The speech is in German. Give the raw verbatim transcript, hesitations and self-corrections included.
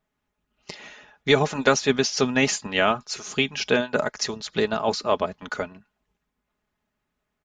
Wir hoffen, dass wir bis zum nächsten Jahr zufriedenstellende Aktionspläne ausarbeiten können.